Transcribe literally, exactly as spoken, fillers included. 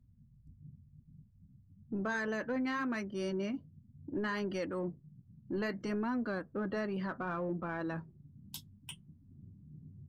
Baala ɗo nyaama geene, naange ɗo, ladde manga ɗo dari haa ɓaawo baala.